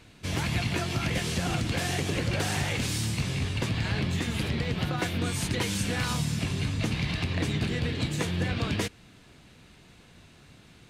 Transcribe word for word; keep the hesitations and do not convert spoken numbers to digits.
Mistakes now, and you've given each of them a